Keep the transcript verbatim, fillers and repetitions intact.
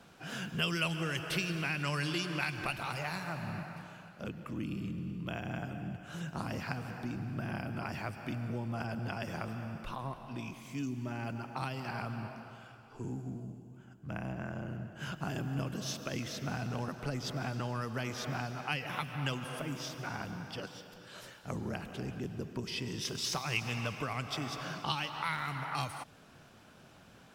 No longer a teen man or a lean man, but I am a green man. I have been man, I have been woman, I am partly human. I am who man. I am not a spaceman or a placeman or a raceman. I have no face, man, just a rattling in the bushes, a sighing in the branches. I am a